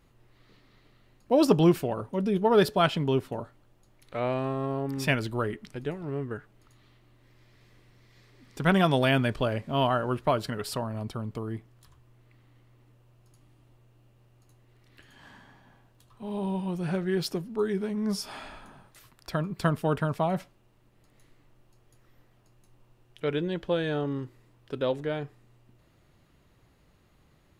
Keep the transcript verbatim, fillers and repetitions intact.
What was the blue for? What, did they, what were they splashing blue for? Um, Santa's great. I don't remember. Depending on the land they play. Oh, all right. We're probably just going to go Sorin on turn three. Oh, the heaviest of breathings. Turn turn four, turn five. Oh, didn't they play um the Delve guy?